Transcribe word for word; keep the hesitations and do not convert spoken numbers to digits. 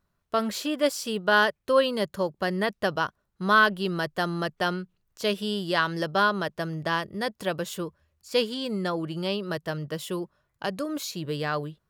ꯄꯪꯁꯤꯗ ꯁꯤꯕ ꯇꯣꯏꯅ ꯊꯣꯛꯄ ꯅꯠꯇꯕ ꯃꯥꯒꯤ ꯃꯇꯝ ꯃꯇꯝ ꯆꯍꯤ ꯌꯥꯝꯂꯕ ꯃꯇꯝꯗ ꯅꯠꯇ꯭ꯔꯕꯁꯨ ꯆꯍꯤ ꯅꯧꯔꯤꯉꯩ ꯃꯇꯝꯗꯁꯨ ꯑꯗꯨꯝ ꯁꯤꯕ ꯌꯥꯎꯢ꯫